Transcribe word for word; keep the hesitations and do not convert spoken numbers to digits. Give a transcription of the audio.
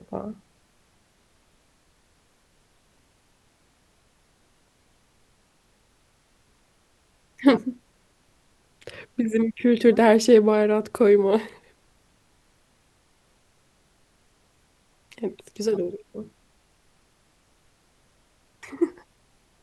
acaba? Bizim kültürde her şeye baharat koyma. Evet, güzel oluyor.